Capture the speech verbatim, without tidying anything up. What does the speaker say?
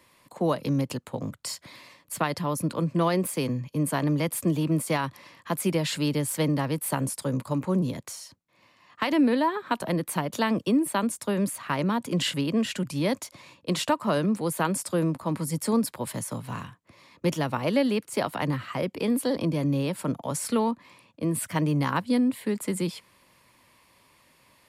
Chor im Mittelpunkt. zweitausendneunzehn, in seinem letzten Lebensjahr, hat sie der Schwede Sven-David Sandström komponiert. Heide Müller hat eine Zeit lang in Sandströms Heimat in Schweden studiert, in Stockholm, wo Sandström Kompositionsprofessor war. Mittlerweile lebt sie auf einer Halbinsel in der Nähe von Oslo. In Skandinavien fühlt sie sich